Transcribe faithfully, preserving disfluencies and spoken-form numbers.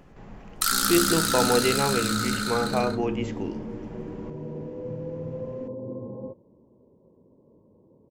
Please look for Modena when you reach Maha Bodhi School.